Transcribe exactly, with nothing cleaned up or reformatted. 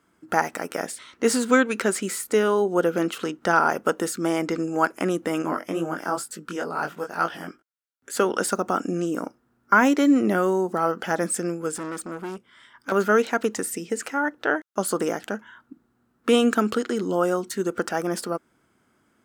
back, I guess. This is weird because he still would eventually die, but this man didn't want anything or anyone else to be alive without him. So let's talk about Neil. I didn't know Robert Pattinson was in this movie. I was very happy to see his character, also the actor, being completely loyal to the protagonist throughout.